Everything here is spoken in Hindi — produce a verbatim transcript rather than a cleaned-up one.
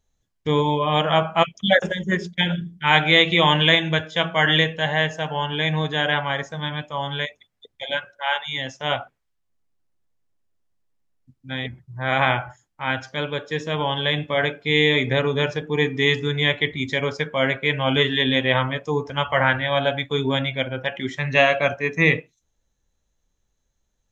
तो और अब अब तो ऐसा सिस्टम आ गया है कि ऑनलाइन बच्चा पढ़ लेता है, सब ऑनलाइन हो जा रहा है। हमारे समय में तो ऑनलाइन गलत था नहीं ऐसा। नहीं। हाँ हाँ। आजकल बच्चे सब ऑनलाइन पढ़ के इधर उधर से पूरे देश दुनिया के टीचरों से पढ़ के नॉलेज ले ले रहे हैं। हमें तो उतना पढ़ाने वाला भी कोई हुआ नहीं करता था, ट्यूशन जाया करते थे।